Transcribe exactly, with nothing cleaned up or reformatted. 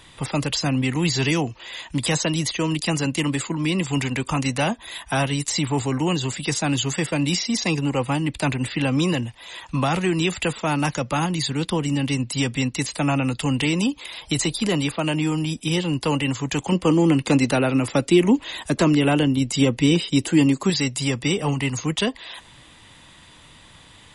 Mpafantatra sany meloa izy ireo. Mikasa niditra eo amin'ny kianjan'ny telo ambin'ny folo meny vondron'ireo kandida ary tsy voavoalohany izao fikasana izao fa efa nisy saingy noravan'ny mpitandro ny filaminana. Maro ireo ny hevitra fa nakabahana izy ireo tao aorianan'ireny diabe ny tetsy tanàna nataon'ireny etsy ankilany efa naneho ny heriny tao an'ireny vohitra koa ny mpanona ny kandida larana fahatelo tamin'ny alalan'ny diabe etoy ihany koa izay diabe ao an'ireny vohitra.